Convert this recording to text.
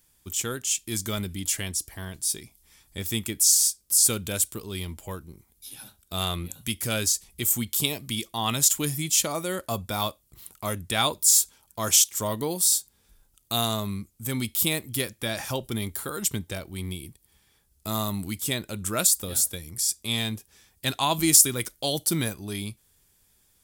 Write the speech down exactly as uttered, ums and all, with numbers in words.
The church is going to be transparency. I think it's so desperately important. Yeah. Um, yeah. Because if we can't be honest with each other about our doubts, our struggles, um, then we can't get that help and encouragement that we need. Um, we can't address those yeah. things. And, and obviously, like, ultimately,